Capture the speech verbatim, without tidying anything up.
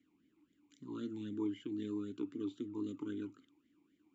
Ладно, я больше делаю, это просто была проверка.